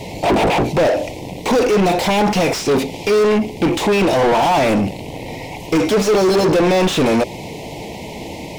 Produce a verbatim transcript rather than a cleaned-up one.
But put in the context of in between a line, it gives it a little dimension. And